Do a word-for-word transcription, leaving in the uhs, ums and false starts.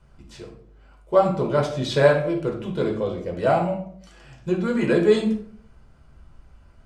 Inizio. Quanto gas ci serve per tutte le cose che abbiamo? Nel duemilaventi